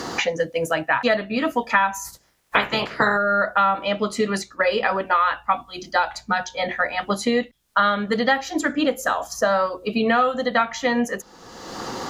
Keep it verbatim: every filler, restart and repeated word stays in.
and things like that. She had a beautiful cast. I think her um, amplitude was great. I would not probably deduct much in her amplitude. Um, the deductions repeat itself. So if you know the deductions, it's